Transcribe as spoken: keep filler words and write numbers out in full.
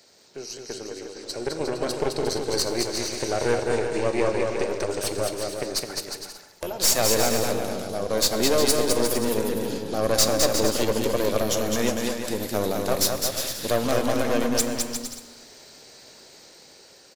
Eso sí que se lo digo. Saldremos lo más pronto que se puede salir en la red de alta velocidad en España. Se adelanta la hora de salida, usted por definir la hora exacta, lógicamente para llegar a las nueve y media tiene que adelantarse. Era una demanda que habíamos